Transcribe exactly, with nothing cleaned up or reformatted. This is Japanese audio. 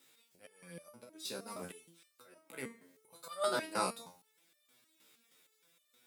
えー、アンダルシアなまりがやっぱりわからないなと